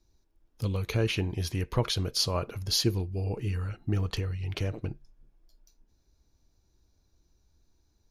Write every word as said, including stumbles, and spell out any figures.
The location is the approximate site of the Civil War era military encampment.